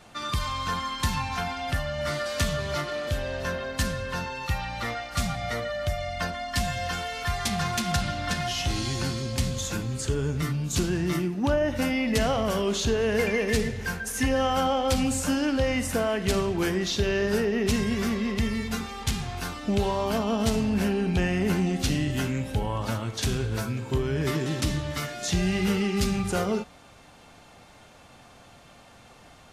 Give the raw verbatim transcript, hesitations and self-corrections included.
曾醉为了谁？相思泪洒又为谁？往日美景化成灰，今早。